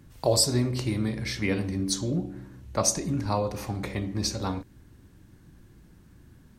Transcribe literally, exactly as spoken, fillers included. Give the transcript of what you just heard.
Außerdem käme erschwerend hinzu, dass der Inhaber davon Kenntnis erlangt.